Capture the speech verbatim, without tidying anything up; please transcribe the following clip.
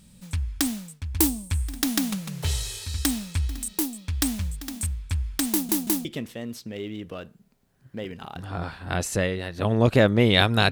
Be convinced maybe, but maybe not. Uh, I say, don't look at me. I'm not